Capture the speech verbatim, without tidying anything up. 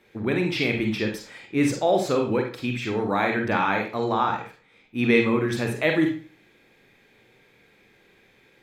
Winning championships is also what keeps your ride or die alive. eBay Motors has every